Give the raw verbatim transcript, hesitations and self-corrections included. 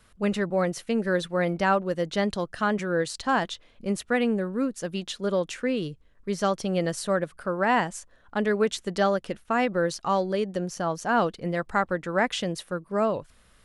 Winterbourne's fingers were endowed with a gentle conjurer's touch in spreading the roots of each little tree, resulting in a sort of caress under which the delicate fibers all laid themselves out in their proper directions for growth.